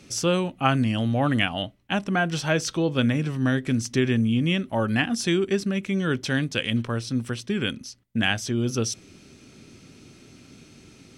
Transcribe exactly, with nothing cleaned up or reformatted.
So, I'm Neil Morning Owl. At the Madras High School, the Native American Student Union, or NASU, is making a return to in-person for students. NASU is a